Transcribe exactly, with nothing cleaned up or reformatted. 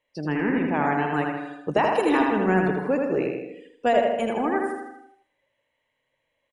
to my earning power. And I'm like, well, that can happen rather quickly. But in order